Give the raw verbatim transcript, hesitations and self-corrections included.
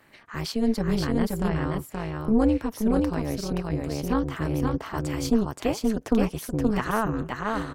아쉬운 점이 아쉬운 많았어요. 많았어요. 굿모닝 팝스로 더 열심히 공부해서 다음에는 더 자신 있게 소통하겠습니다.